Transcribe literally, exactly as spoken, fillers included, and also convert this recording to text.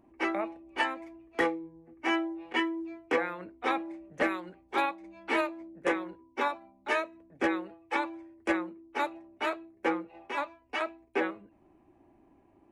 up, up, down, up, down, up, up, down, up, up, down, up, down, up, up, down, up, up, down.